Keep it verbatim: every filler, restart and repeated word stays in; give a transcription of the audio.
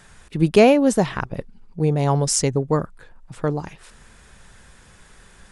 To be gay was the habit, we may almost say the work, of her life.